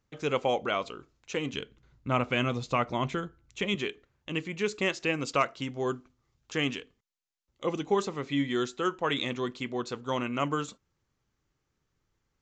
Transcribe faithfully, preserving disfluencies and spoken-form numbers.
the default browser? Change it. Not a fan of the stock launcher? Change it. And if you just can't stand the stock keyboard, change it. Over the course of a few years, third-party Android keyboards have grown in numbers.